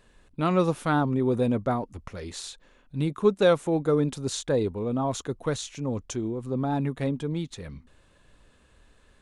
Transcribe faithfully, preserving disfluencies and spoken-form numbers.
None of the family were then about the place, and he could therefore go into the stable and ask a question or two of the man who came to meet him.